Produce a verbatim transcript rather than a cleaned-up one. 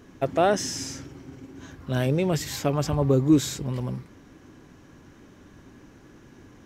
atas. Nah ini masih sama-sama bagus teman-teman.